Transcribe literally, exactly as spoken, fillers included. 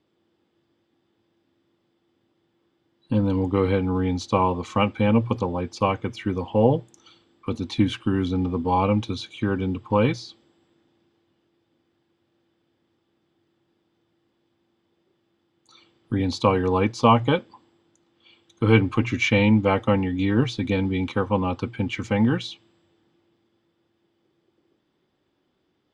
And then we'll go ahead and reinstall the front panel, put the light socket through the hole, put the two screws into the bottom to secure it into place. Reinstall your light socket. Go ahead and put your chain back on your gears, again being careful not to pinch your fingers.